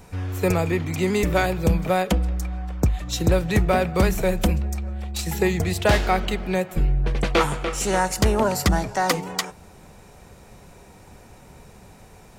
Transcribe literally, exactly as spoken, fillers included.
Say my baby give me vibes on vibe. She love the bad boy setting. She say you be striker, keep netting. uh, She asked me what's my type.